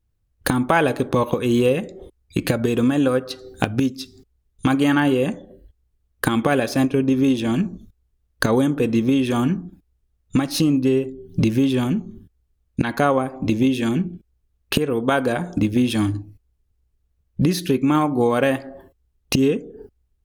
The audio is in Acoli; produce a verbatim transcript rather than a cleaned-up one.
Kampala kipoko iye i kabedo me loc abic ma gin aye Kampala Central Division, Kawempe Division, Machinde Division, Nakawa Division, Kirubaga Division. District ma ogure tye